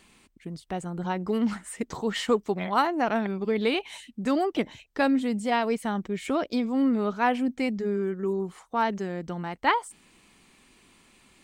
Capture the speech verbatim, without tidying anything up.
je ne suis pas un dragon, c'est trop chaud pour moi, ça va me brûler. Donc, comme je dis, ah oui, c'est un peu chaud, ils vont me rajouter de l'eau froide dans ma tasse.